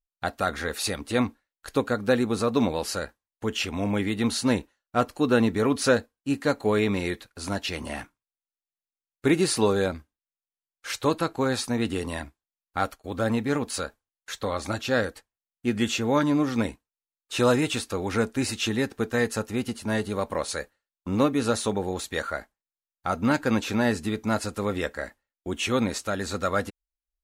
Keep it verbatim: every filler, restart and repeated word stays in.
а также всем тем, кто когда-либо задумывался, почему мы видим сны, откуда они берутся и какое имеют значение. Предисловие. Что такое сновидения? Откуда они берутся? Что означают? И для чего они нужны? Человечество уже тысячи лет пытается ответить на эти вопросы, но без особого успеха. Однако, начиная с девятнадцатого века, ученые стали задавать